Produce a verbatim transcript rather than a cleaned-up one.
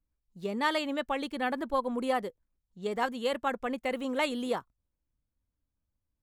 என்னால இனிமே பள்ளிக்கு நடந்து போக முடியாது. ஏதாவது ஏற்பாடு பண்ணி தருவீங்களா இல்லையா?